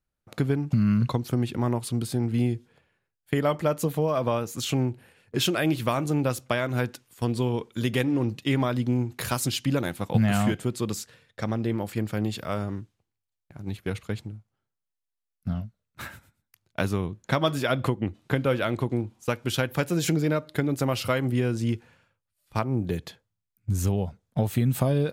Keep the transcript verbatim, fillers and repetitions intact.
Abgewinn. Mhm. Kommt für mich immer noch so ein bisschen wie Fehlerplatz so vor, aber es ist schon, ist schon eigentlich Wahnsinn, dass Bayern halt von so Legenden und ehemaligen krassen Spielern einfach auch ja. geführt wird. So, das kann man dem auf jeden Fall nicht, ähm, ja, nicht widersprechen. Ja. Also kann man sich angucken. Könnt ihr euch angucken. Sagt Bescheid. Falls ihr sie schon gesehen habt, könnt ihr uns ja mal schreiben, wie ihr sie fandet. So, auf jeden Fall